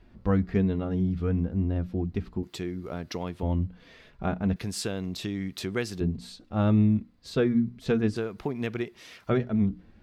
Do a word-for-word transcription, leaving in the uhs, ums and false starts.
broken and uneven and therefore difficult to uh, drive on, uh, and a concern to to residents. Um, so so there's a point there, but it I mean. Um,